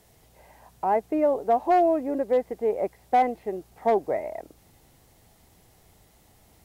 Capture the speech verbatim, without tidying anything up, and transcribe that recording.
I feel the whole university expansion program